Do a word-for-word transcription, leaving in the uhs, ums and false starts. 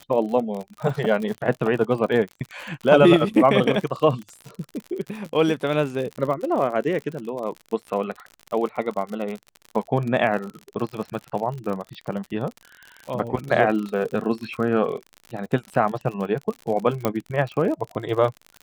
شاء الله ما يعني في حته بعيده جزر ايه لا لا لا مش حبيبي بعمل غير كده خالص. قول لي بتعملها ازاي؟ انا بعملها عاديه كده اللي هو بص هقول لك حاجه. اول حاجه بعملها ايه، بكون ناقع الرز بسمتي طبعا ده ما فيش كلام فيها. اه بكون ناقع بالظبط. ال- الرز شويه يعني تلت ساعه مثلا وليكن، وعقبال ما بيتنقع شويه بكون ايه بقى